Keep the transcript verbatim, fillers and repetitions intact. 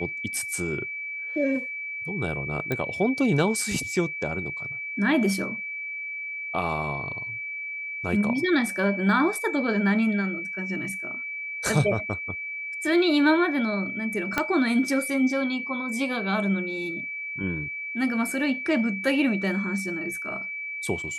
いつつ、うん、どうなんやろうな。なんか本当に直す必要ってあるのかな。ないでしょ。ああ、ないか。いいじゃないですか。だって直したところで何になるのって感じじゃないですか。だって普通に今までの、なんていうの、過去の延長線上にこの自我があるのに、うん、なんかまあそれを一回ぶった切るみたいな話じゃないですか。そうそうそう。